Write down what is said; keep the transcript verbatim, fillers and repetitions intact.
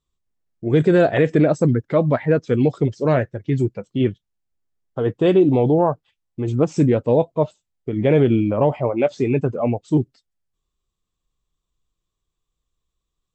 وغير كده عرفت ان هي اصلا بتكبر حتت في المخ مسؤوله عن التركيز والتفكير. فبالتالي الموضوع مش بس بيتوقف في الجانب الروحي والنفسي ان انت تبقى مبسوط.